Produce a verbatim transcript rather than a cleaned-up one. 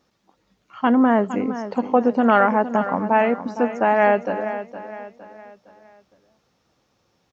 خانم عزیز، تو خودتو ناراحت نکن. برای پوستت ضرر داره.